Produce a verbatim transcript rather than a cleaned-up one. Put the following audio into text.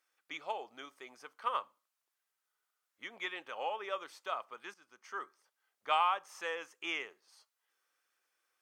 Behold, new things have come. You can get into all the other stuff, but this is the truth. God says is.